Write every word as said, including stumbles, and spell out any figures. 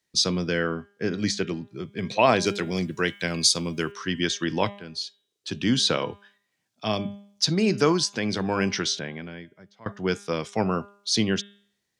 some of their, at least it implies that they're willing to break down some of their previous reluctance to do so. Um, to me, those things are more interesting. And I, I talked with a former senior